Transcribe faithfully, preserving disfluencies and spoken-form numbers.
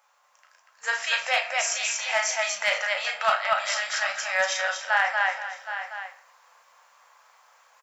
The feedback received has been that the mainboard admission criteria should apply.